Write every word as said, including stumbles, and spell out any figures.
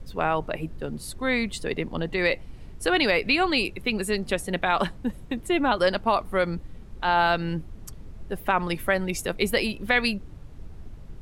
as well, but he'd done Scrooge, so he didn't want to do it. So anyway, the only thing that's interesting about Tim Allen, apart from um, the family-friendly stuff, is that he very